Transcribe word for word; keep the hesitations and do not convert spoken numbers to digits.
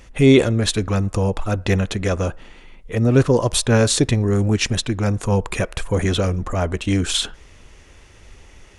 He and Mister Glenthorpe had dinner together in the little upstairs sitting room which Mister Glenthorpe kept for his own private use.